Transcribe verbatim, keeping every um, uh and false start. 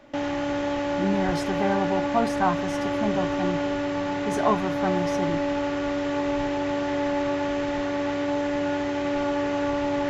The nearest available post office to Kendleton is Overfirming City.